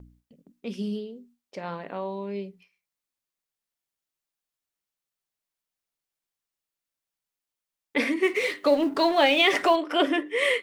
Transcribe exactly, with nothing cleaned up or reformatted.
Ý, trời ơi. Cung cung ấy nhá, cung cung.